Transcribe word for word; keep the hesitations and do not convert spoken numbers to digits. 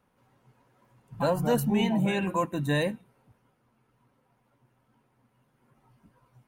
Does this mean he'll go to jail?